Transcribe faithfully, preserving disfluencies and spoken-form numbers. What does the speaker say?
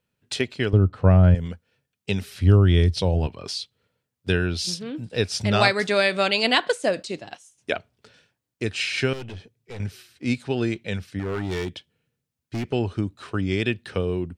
particular crime infuriates all of us. There's, mm-hmm. it's and not. And why we're doing voting an episode to this. Yeah. It should inf- equally infuriate people who created code,